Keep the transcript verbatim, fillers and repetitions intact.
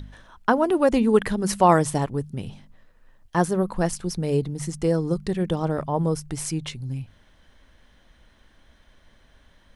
I wonder whether you would come as far as that with me." As the request was made, Missus Dale looked at her daughter almost beseechingly.